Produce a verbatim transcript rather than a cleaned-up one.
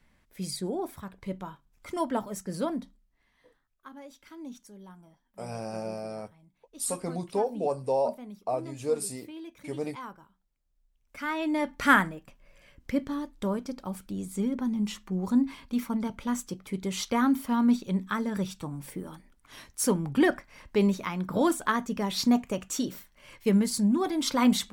»Wieso?« fragt Pippa. »Knoblauch ist gesund.« »Aber ich kann nicht so lange.« Eh, so che molto uomo andò a New Jersey più o meno in... Keine Panik. Pippa deutet auf die silbernen Spuren, die von der Plastiktüte sternförmig in alle Richtungen führen. »Zum Glück bin ich ein großartiger Schneckdetektiv. Wir müssen nur den Schleim